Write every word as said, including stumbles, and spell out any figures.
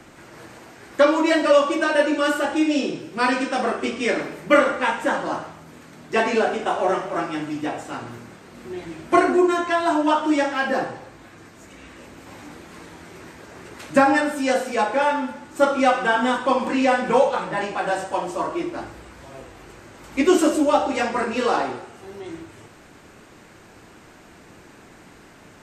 Kemudian kalau kita ada di masa kini, mari kita berpikir, berkacalah. Jadilah kita orang-orang yang bijaksana. Pergunakanlah waktu yang ada. Jangan sia-siakan setiap dana pemberian doa daripada sponsor kita. Itu sesuatu yang bernilai.